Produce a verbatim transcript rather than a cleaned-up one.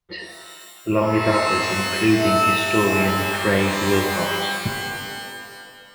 along with others including historian Craig Wilcox.